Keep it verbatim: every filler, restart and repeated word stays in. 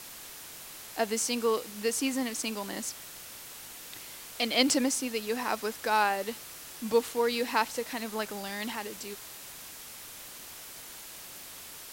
of the single, the season of singleness, an intimacy that you have with God before you have to kind of like learn how to do